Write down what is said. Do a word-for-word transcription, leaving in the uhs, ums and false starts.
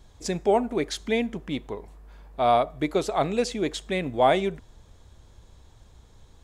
It's important to explain to people uh, because unless you explain why you